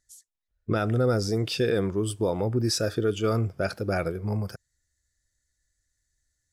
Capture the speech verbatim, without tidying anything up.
ممنونم از این که امروز با ما بودی سفیرا جان. وقت برنامه ما مت...